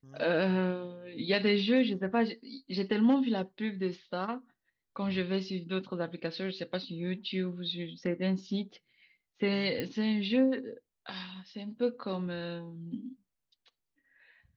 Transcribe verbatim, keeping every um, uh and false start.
Euh, Il y a des jeux, je sais pas, j'ai j'ai tellement vu la pub de ça quand je vais sur d'autres applications, je sais pas, sur YouTube ou sur certains sites. C'est, c'est un jeu, ah, c'est un peu comme, euh,